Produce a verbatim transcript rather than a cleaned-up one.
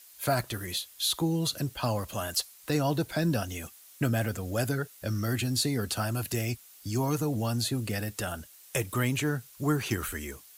Factories, schools, and power plants, they all depend on you. No matter the weather, emergency, or time of day, you're the ones who get it done. At Grainger, we're here for you